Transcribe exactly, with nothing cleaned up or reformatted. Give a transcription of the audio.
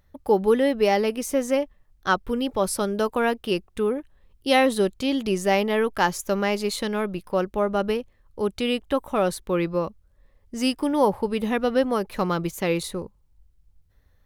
ক'বলৈ বেয়া লাগিছে যে আপুনি পচন্দ কৰা কে'কটোৰ ইয়াৰ জটিল ডিজাইন আৰু কাষ্টমাইজেশ্যনৰ বিকল্পৰ বাবে অতিৰিক্ত খৰচ পৰিব। যিকোনো অসুবিধাৰ বাবে মই ক্ষমা বিচাৰিছোঁ।